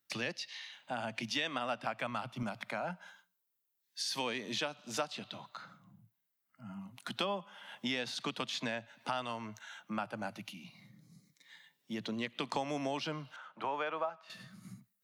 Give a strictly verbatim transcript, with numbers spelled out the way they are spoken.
kde mala taká matematika svoj začiatok. Kto je skutočne pánom matematiky? Je to niekto, komu môžem dôverovať?